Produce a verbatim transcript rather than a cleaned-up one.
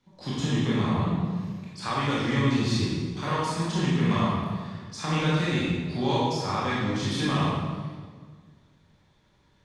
구천육백만 원, 사 위가 유영진 씨 팔억 삼천육백만 원, 삼 위가 테디 구억 사백오십칠만 원,